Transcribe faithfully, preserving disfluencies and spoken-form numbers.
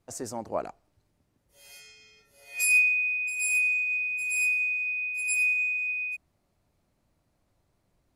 à ces endroits-là.